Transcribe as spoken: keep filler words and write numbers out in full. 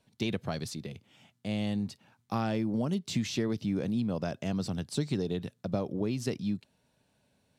Data Privacy Day. And I wanted to share with you an email that Amazon had circulated about ways that you